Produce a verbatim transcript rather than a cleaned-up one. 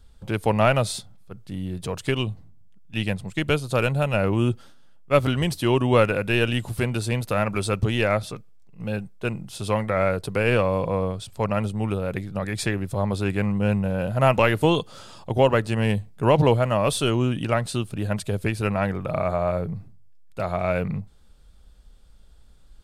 Det er forty-niners, fordi George Kittle, ligaens måske bedste tight end, han er ude, i hvert fald mindst i otte uger, af det jeg lige kunne finde det seneste, han er blevet sat på I R, så med den sæson, der er tilbage, og, og forty-niners muligheder, er det nok ikke sikkert, at vi får ham at se igen, men øh, han har en brækket fod, og quarterback Jimmy Garoppolo, han er også øh, ude i lang tid, fordi han skal have fikset den ankel, der har, der har øh,